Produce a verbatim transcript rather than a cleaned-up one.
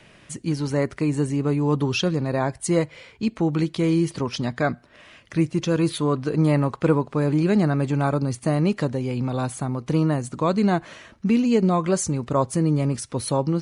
Izuzetka izazivaju oduševljene reakcije i publike i stručnjaka. Kritičari su od njenog prvog pojavljivanja na međunarodnoj sceni, kada je imala samo trinaest godina, bili jednoglasni u proceni njenih sposobnosti